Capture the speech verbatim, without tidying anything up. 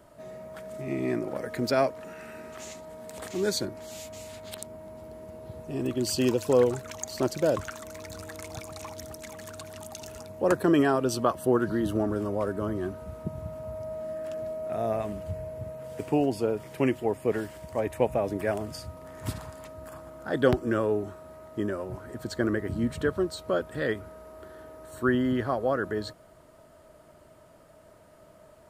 And the water comes out on this end. And you can see the flow, it's not too bad. Water coming out is about four degrees warmer than the water going in. Um, the pool's a twenty-four footer, probably twelve thousand gallons. I don't know, you know, if it's going to make a huge difference, but hey, free hot water basically.